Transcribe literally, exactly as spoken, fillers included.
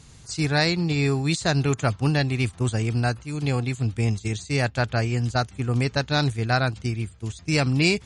Tsiray ny ho isan'ireo trabonina ny rivo-doza eminaty io ny eo anivon'ny B N G R C hahatratra eninjato kilometatra ny velaran'ity rivo-doza ity amin'ny